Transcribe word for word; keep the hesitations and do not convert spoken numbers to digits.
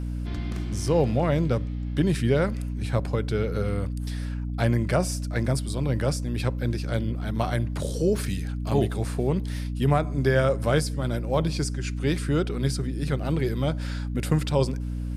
So, moin, da bin ich wieder. Ich habe heute äh, einen Gast, einen ganz besonderen Gast, nämlich ich habe endlich einen, einmal einen Profi am oh. Mikrofon. Jemanden, der weiß, wie man ein ordentliches Gespräch führt und nicht so wie ich und André immer mit fünftausend